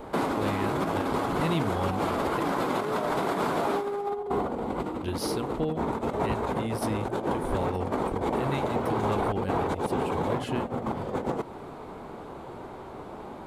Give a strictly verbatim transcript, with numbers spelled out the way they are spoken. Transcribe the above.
plan that anyone it is simple and easy to follow for any income level and any situation.